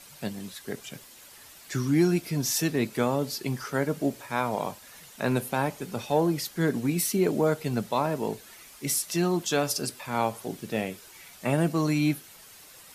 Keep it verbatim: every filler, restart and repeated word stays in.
and in Scripture, to really consider God's incredible power and the fact that the Holy Spirit we see at work in the Bible is still just as powerful today. And I believe